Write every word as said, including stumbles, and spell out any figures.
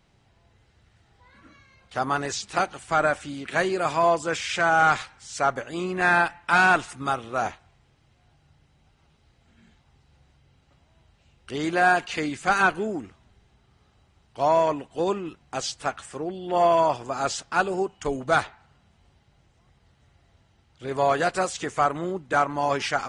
کمن استغفر فی غیر هذا الشهر سبعین الف مره. قیل کیف اقول؟ قال قل استغفر الله و اسأله التوبه. روایت است که فرمود در ماه شعبان